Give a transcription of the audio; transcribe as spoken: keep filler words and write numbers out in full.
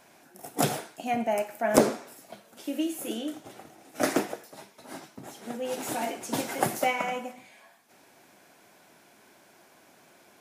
handbag from Q V C. Really excited to get this bag.